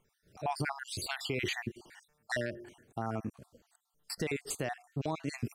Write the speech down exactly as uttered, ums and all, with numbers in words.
Alzheimer's Association that um, states that one in